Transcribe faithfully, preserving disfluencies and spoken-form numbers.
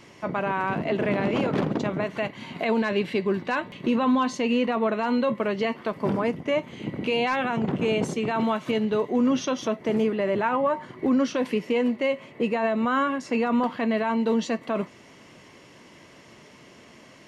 para el regadío, que muchas veces es una dificultad, y vamos a seguir abordando proyectos como este que hagan que sigamos haciendo un uso sostenible del agua, un uso eficiente y que además sigamos generando un sector